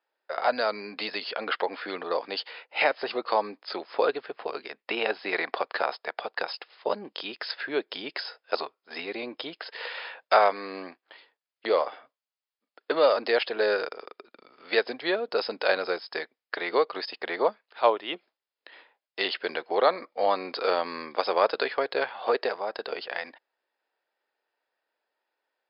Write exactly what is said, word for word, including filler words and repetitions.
anderen, die sich angesprochen fühlen oder auch nicht, herzlich willkommen zu Folge für Folge, der Serienpodcast, der Podcast von Geeks für Geeks, also Seriengeeks. Ähm, ja, immer an der Stelle, wer sind wir? Das sind einerseits der Gregor, grüß dich Gregor. Howdy. Ich bin der Goran und ähm, was erwartet euch heute? Heute erwartet euch ein